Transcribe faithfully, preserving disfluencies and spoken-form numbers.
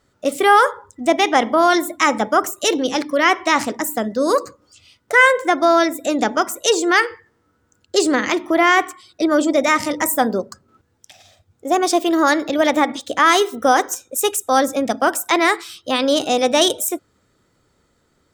throw the paper balls at the box. ارمي الكرات داخل الصندوق. count the balls in the box. اجمع اجمع الكرات الموجودة داخل الصندوق. زي ما شايفين هون الولد هذا بيحكي I've got six balls in the box. أنا يعني لدي ست